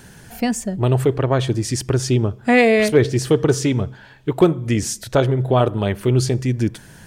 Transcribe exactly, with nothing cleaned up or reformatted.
Ofensa. Mas não foi para baixo, eu disse isso para cima. É. Percebeste? Isso foi para cima. Eu quando disse, tu estás mesmo com ar de mãe, foi no sentido de...